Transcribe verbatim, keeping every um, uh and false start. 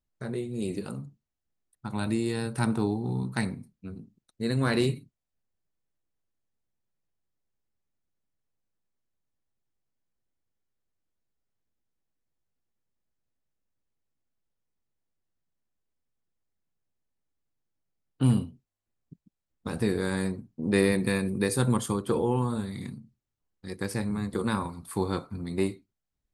ta đi nghỉ dưỡng hoặc là đi ờ, tham thú cảnh, ừ, đi nước ngoài đi. Ừ. Bạn thử ờ, đề, đề đề xuất một số chỗ rồi để ta xem chỗ nào phù hợp mình đi.